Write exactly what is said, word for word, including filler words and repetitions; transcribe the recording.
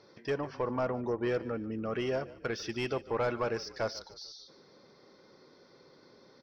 permitieron formar un gobierno en minoría presidido por Álvarez Cascos.